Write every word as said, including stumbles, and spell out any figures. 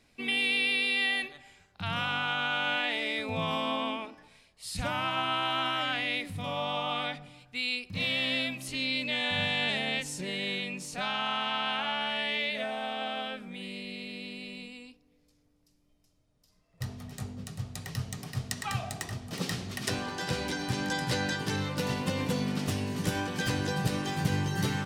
me and I won't sigh for the emptiness inside of me. Oh!